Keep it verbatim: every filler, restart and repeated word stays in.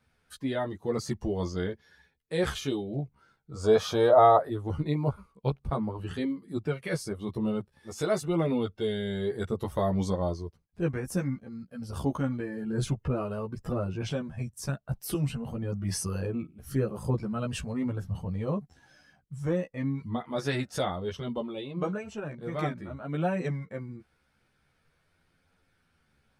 הפתיעה מכל הסיפור הזה, איכשהו, זה שהיבואנים עוד פעם מרוויחים יותר כסף. זאת אומרת, נסה להסביר לנו את, את התופעה המוזרה הזאת. תראה, בעצם הם, הם זכו כאן לאיזשהו פער, לארביטראז'. יש להם היצע עצום של מכוניות בישראל, לפי הערכות למעלה מ-שמונים אלף מכוניות, והם... מה, מה זה היצע? יש להם במלאים? במלאים שלהם, כן, כן. המלאי הם... הם...